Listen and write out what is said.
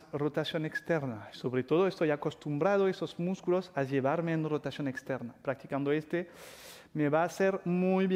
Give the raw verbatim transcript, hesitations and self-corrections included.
Rotación externa. Sobre todo estoy acostumbrado a esos músculos a llevarme en rotación externa. Practicando este me va a hacer muy bien.